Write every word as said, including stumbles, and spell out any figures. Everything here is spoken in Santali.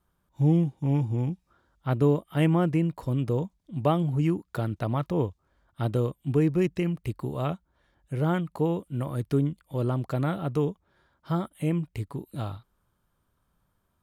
ᱦᱩᱸ ᱦᱩᱸ ᱦᱩᱸ ᱟᱫᱚ ᱟᱭᱢᱟ ᱫᱤᱱ ᱠᱷᱚᱱ ᱫᱚ ᱵᱟᱝ ᱦᱩᱭᱩᱜ ᱠᱟᱱ ᱛᱟᱢᱟ ᱛᱚ ᱟᱫᱚ ᱵᱟᱹᱭ ᱵᱟᱹᱭ ᱛᱮᱢ ᱴᱷᱤᱠᱚᱜᱼᱟ ᱾ ᱨᱟᱱ ᱠᱚ ᱱᱚᱜᱼᱚᱭ ᱛᱚᱧ ᱚᱞᱟᱢ ᱠᱟᱱᱟ ᱟᱫᱚ ᱦᱟᱸᱜ ᱮᱢ ᱴᱷᱤᱠᱚᱜᱼᱟ ᱾